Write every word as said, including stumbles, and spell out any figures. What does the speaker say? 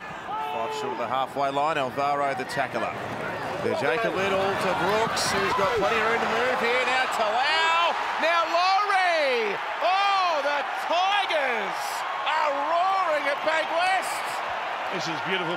Five short of the halfway line, Alvaro the tackler. There's Jacob Liddle to Brooks, who's got plenty of room to move here. Now Talau, now Laurie! Oh, the Tigers are roaring at Bankwest! This is beautiful.